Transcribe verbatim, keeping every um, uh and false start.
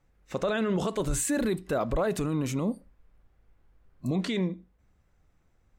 فطلع انه المخطط السري بتاع برايتون انه شنو ممكن